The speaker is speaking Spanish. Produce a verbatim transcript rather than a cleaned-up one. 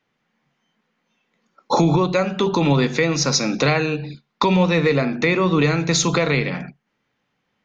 Jugó tanto como defensa central como de delantero durante su carrera.